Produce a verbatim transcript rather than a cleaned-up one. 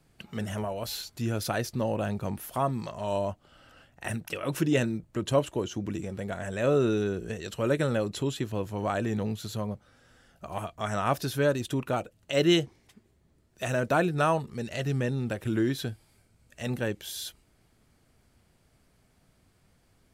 Men han var også de her seksten år, da han kom frem, og han, det var jo ikke, fordi han blev topscorer i Superligaen dengang. Han lavede, jeg tror heller ikke, han lavede tocifret for Vejle i nogle sæsoner. Og, og han har haft det svært i Stuttgart. Er det, han er jo et dejligt navn, men er det manden, der kan løse angrebs